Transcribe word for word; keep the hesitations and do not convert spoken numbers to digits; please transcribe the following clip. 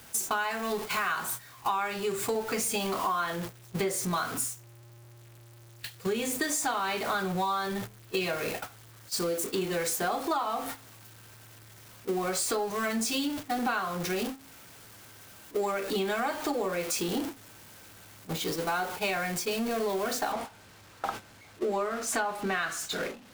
spiral path are you focusing on this month? Please decide on one area. So it's either self-love, or sovereignty and boundary, or inner authority, which is about parenting your lower self, or self-mastery.